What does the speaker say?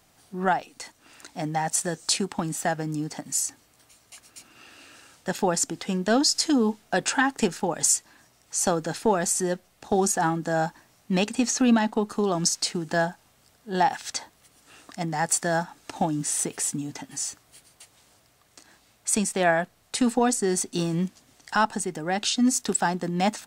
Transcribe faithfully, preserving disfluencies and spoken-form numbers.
right, and that's the two point seven newtons. The force between those two, attractive force. So the force pulls on the negative three microcoulombs to the left, and that's the zero point six newtons. Since there are two forces in opposite directions, to find the net